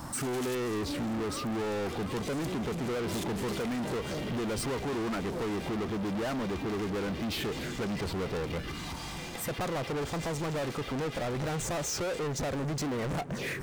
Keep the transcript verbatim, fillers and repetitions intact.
Sole e sul suo comportamento, in particolare sul comportamento della sua corona, che poi è quello che vediamo ed è quello che garantisce la vita sulla Terra. Si è parlato del fantasmagorico tunnel tra il Gran Sasso e il Cerno di Ginevra.